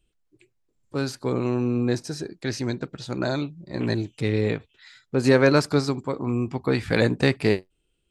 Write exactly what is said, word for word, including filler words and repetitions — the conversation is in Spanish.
Pues con este se- crecimiento personal en el que pues ya ve las cosas un, po- un poco diferente, que